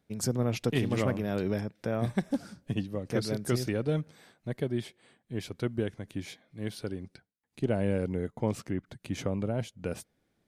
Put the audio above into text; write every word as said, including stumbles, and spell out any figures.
Kingston a Stöki most megint elővehette a így van, köszi, köszi Edem, neked is, és a többieknek is név szerint Király Ernő, Conscript, Kis András, Dest